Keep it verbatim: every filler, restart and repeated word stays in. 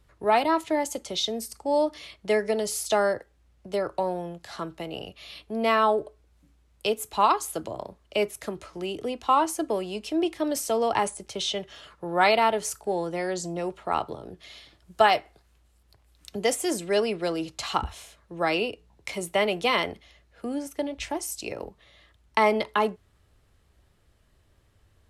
Right after esthetician school, they're going to start their own company. Now, it's possible. It's completely possible. You can become a solo esthetician right out of school. There is no problem. But this is really, really tough, right? Because then again, who's going to trust you? And I